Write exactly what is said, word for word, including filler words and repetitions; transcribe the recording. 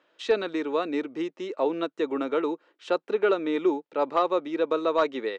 ಮನುಷ್ಯನಲ್ಲಿರುವ ನಿರ್ಭೀತಿ ಔನ್ನತ್ಯ ಗುಣಗಳು ಶತ್ರುಗಳ ಮೇಲೂ ಪ್ರಭಾವ ಬೀರಬಲ್ಲವಾಗಿವೆ.